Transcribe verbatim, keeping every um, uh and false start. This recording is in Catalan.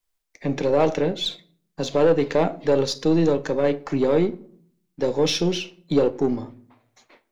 Entre d'altres, es va dedicar de l'estudi del cavall crioll, de gossos i el puma.